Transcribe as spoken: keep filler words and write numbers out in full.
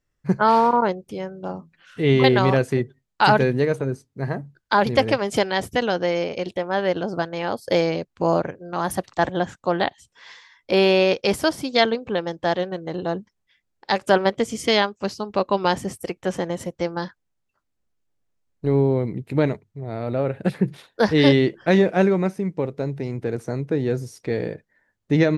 Oh, entiendo. Y Bueno, mira, si, si ahor- te llegas a... des- Ajá, ahorita dime, que dime. mencionaste lo de el tema de los baneos eh, por no aceptar las colas, eh, eso sí ya lo implementaron en el LOL. Actualmente sí se han puesto un poco más estrictos en ese tema. Uh, que bueno, a la hora. Y hay algo más importante e interesante y es que, digamos,